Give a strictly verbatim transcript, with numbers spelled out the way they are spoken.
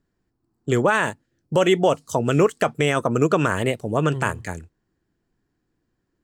หรือว่าบริบทของมนุษย์กับแมวกับมนุษย์กับหมาเนี่ยผมว่ามันต่างกัน